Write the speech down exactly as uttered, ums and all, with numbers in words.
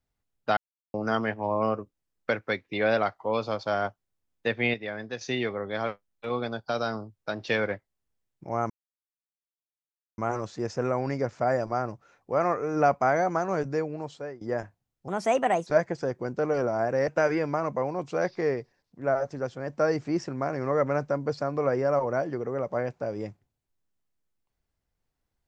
una mejor perspectiva de las cosas. O sea, definitivamente sí, yo creo que es algo que no está tan, tan chévere. Bueno, mano, sí, esa es la única falla, mano. Bueno, la paga, mano, es de uno seis ya. Uno seis, pero ahí. Sabes que se descuenta lo de la A R E, está bien, mano. Para uno, sabes que la situación está difícil, mano, y uno que apenas está empezando la vida laboral, yo creo que la paga está bien.